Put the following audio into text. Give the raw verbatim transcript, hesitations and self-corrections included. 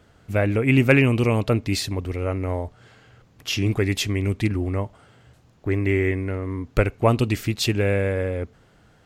livello. I livelli non durano tantissimo, dureranno cinque dieci minuti l'uno, quindi per quanto difficile